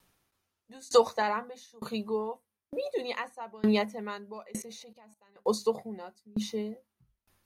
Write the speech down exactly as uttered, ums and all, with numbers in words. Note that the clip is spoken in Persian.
دوست دخترم به شوخی گفت میدونی عصبانیت من باعث شکستن استخونات میشه؟